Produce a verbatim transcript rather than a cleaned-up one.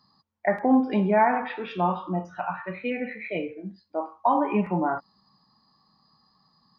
Er komt een jaarlijks verslag met geaggregeerde gegevens dat alle informatie